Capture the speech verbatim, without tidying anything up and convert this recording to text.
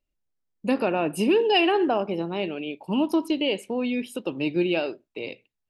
だから自分が選んだわけじゃないのに、この土地でそういう人と巡り合うって、